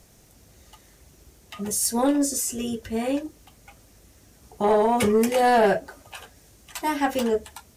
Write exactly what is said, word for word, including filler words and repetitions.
And the swans are sleeping. Oh, look. They're having a